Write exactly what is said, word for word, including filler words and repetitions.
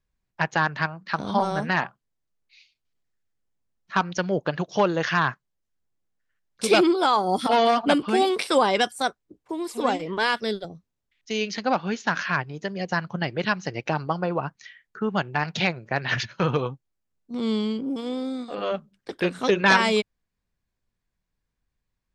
อาจารย์ทั้งทั้งห้องอือฮะนั้นน่ะทำจมูกกันทุกคนเลยค่ะคือแบบจริงเหรอโอ้แบบเฮ้ยมันพุ่งสวยแบบสัตว์พุ่งสเฮ้ยวยมากเลยเหรอจริงฉันก็แบบเฮ้ยสาขานี้จะมีอาจารย์คนไหนไม่ทำศัลยกรรมบ้างไหมวะคือเหมือนนางแข่งกันนะเธออืมเออแต่หรือก็เข้าใจ หรือนาง